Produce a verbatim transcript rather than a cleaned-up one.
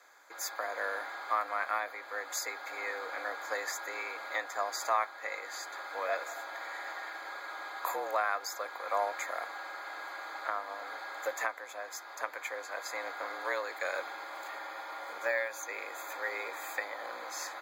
spreader on my Ivy Bridge C P U and replace the Intel stock paste with Coolabs Liquid Ultra. Um, the temperatures I've, temperatures I've seen have been really good. There's the three fans.